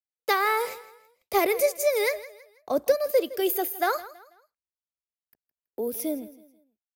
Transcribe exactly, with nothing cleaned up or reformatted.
나 다른 츠츠는 어떤 옷을 입고 있었어? 옷은